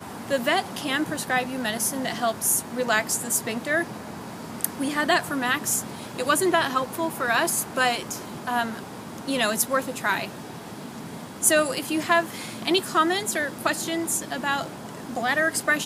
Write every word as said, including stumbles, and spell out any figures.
The vet can prescribe you medicine that helps relax the sphincter. We had that for Max. It wasn't that helpful for us, but um, you know, it's worth a try. So if you have any comments or questions about bladder expression,